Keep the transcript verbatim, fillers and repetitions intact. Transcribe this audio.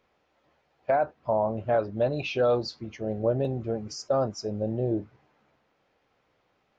Patpong has many shows featuring women doing stunts in the nude.